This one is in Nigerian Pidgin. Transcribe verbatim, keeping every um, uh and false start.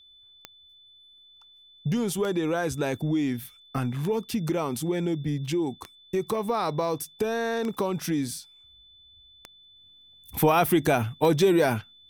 Dunes wey dey rise like wave and rocky grounds wey no be joke e cover about ten countries for Africa, Algeria